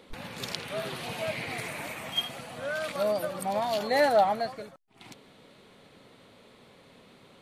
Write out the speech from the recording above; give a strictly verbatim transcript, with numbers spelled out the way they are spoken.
లేదు ఆంబులెన్స్